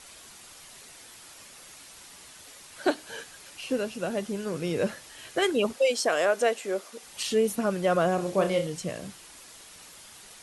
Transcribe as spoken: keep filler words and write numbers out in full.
是的，是的，还挺努力的。那你会想要再去喝吃一次他们家吗？他们关店之前。